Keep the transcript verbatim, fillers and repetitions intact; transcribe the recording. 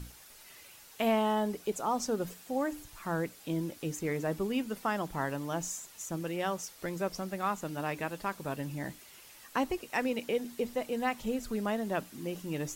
And it's also the fourth part in a series. I believe the final part, unless somebody else brings up something awesome that I got to talk about in here. I think, I mean, in, if that, in that case, we might end up making it a